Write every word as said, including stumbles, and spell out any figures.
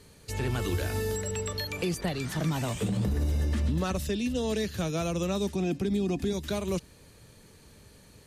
Extremadura. Estar informado. Marcelino Oreja, galardonado con el Premio Europeo Carlos